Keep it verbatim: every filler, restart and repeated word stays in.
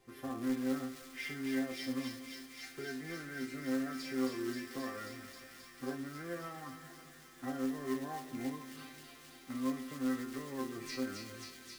Familia și viața, spre binele generațiilor viitoare. România a evoluat mult în ultimele două decenii.